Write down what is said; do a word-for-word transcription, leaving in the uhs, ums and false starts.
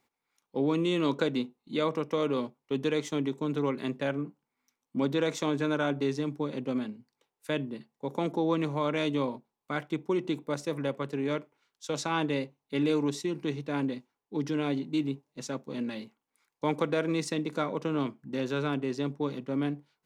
o wonnino kadi yawtotoɗo to direction du contrôle interne mo direction générale des impôts et domaines fedde ko konko woni hoorejo parti politique Pastef les patriotes sosande e lewru silto hitande ujunaji ɗiɗi e sappo e nayi konko darni syndicat autonome des agents des impôts et domaines